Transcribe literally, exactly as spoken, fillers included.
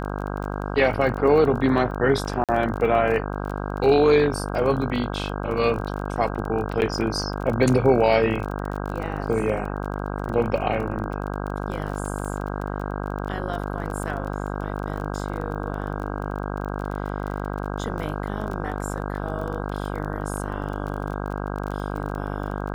Yeah, if I go, it'll be my first time, but I always, I love the beach. I love tropical places. I've been to Hawaii. Yes. So yeah, I love the island. Yes. I love going south. I've been to um, Jamaica, Mexico, Curacao, Cuba.